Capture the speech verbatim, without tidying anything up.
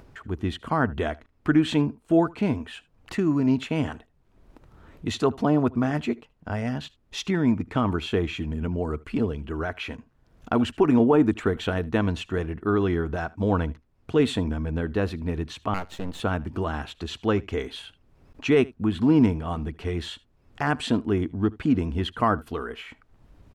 with his card deck, producing four kings, two in each hand. "You still playing with magic?" I asked, steering the conversation in a more appealing direction. I was putting away the tricks I had demonstrated earlier that morning, placing them in their designated spots inside the glass display case. Jake was leaning on the case, absently repeating his card flourish.